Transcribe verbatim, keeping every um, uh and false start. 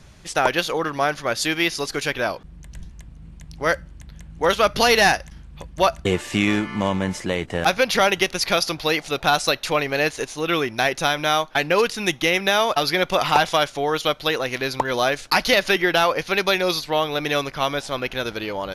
Now I just ordered mine for my sous vide, so let's go check it out. Where, where's my plate at? What? A few moments later. I've been trying to get this custom plate for the past like twenty minutes. It's literally nighttime now. I know it's in the game now. I was gonna put High Five four as my plate like it is in real life. I can't figure it out. If anybody knows what's wrong, let me know in the comments and I'll make another video on it.